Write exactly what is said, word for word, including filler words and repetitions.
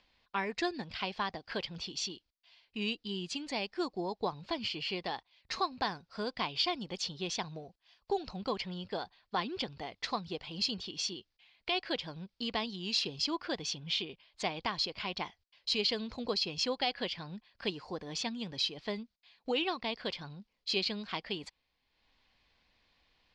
而专门开发的课程体系，与已经在各国广泛实施的创办和改善你的企业项目共同构成一个完整的创业培训体系。该课程一般以选修课的形式在大学开展，学生通过选修该课程可以获得相应的学分。围绕该课程，学生还可以